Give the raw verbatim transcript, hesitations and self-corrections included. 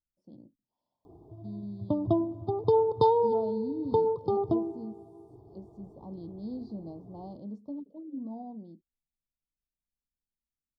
Sim. E, e aí, e- esses, esses alienígenas, né? Eles têm até um nome.